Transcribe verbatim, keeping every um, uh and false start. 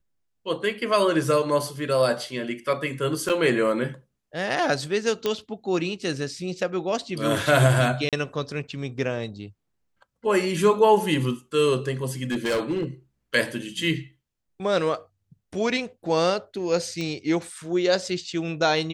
Pô, tem que valorizar o nosso vira-latinha ali que tá tentando ser o melhor, né? É, às vezes eu torço pro Corinthians, assim, sabe? Eu gosto de ver um time pequeno contra um time grande. Pô, e jogo ao vivo, tu tem conseguido ver algum perto de ti? Mano, por enquanto, assim, eu fui assistir um da